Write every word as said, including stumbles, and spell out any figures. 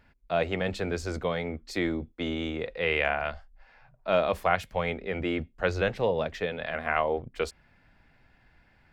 Uh, he mentioned this is going to be a, uh, a flashpoint in the presidential election, and how just